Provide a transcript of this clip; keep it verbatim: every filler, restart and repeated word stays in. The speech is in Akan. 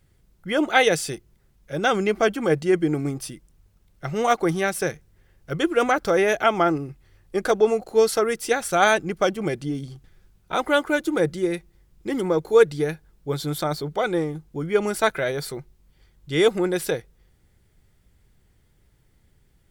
Wiem ayɛ hye, ɛnam nnipa dwumadie binom nti. Ɛho akɔhia sɛ, Abibirem atɔeɛ ama no nkabomkuo sɔre tia saa nnipa dwumadie yi. Ankorankora dwumadie ne nnwumakuo deɛ wɔ nsunsuanso bɔne wɔ wiem nsakraeɛ so. Deɛ yɛhu ne sɛ,